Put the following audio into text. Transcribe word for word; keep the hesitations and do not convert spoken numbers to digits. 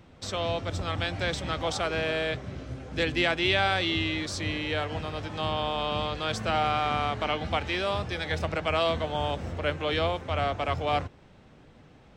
Eso personalmente es una cosa de, del día a día y si alguno no, no, no está para algún partido, tiene que estar preparado como por ejemplo yo para, para jugar.